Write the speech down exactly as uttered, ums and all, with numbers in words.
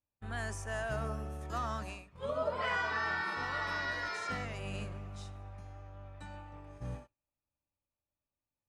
Myself longing for change.